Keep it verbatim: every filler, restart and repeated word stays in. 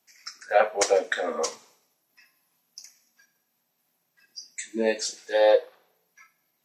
apple dot com. Connects with that.